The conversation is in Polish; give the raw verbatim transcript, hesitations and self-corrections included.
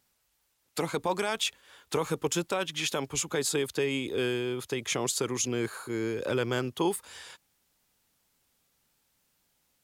trochę pograć, trochę poczytać, gdzieś tam poszukać sobie w tej, w tej książce różnych elementów.